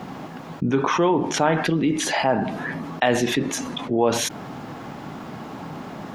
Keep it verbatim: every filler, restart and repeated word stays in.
The crow tilted its head as if it was